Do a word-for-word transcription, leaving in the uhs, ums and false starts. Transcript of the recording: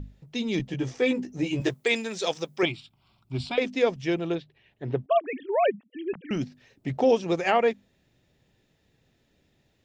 continue to defend the independence of the press, the safety of journalists, and the public's right to the truth, because without a